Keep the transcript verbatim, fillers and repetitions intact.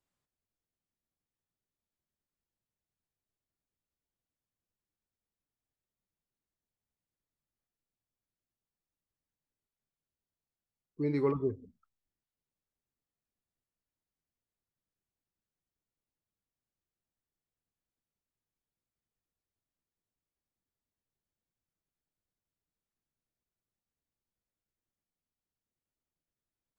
Quindi quello che...